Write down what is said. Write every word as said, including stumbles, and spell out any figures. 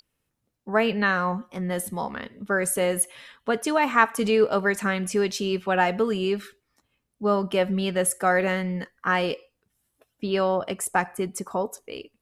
right now in this moment versus what do I have to do over time to achieve what I believe will give me this garden I feel expected to cultivate.